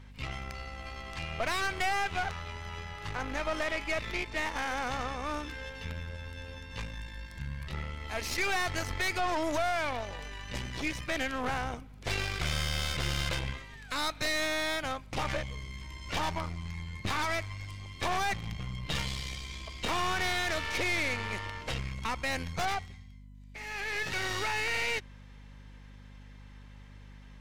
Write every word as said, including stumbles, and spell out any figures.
But I'll never, I'll never let it get me down. As sure as this big old world keeps spinning around, I've been a puppet, pauper, pirate, poet, a pawn and a king. I've been up in the rain.